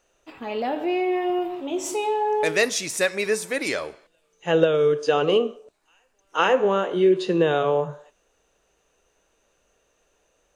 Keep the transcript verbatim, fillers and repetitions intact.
I love you. Miss you. And then she sent me this video. Hello, Johnny. I want you to know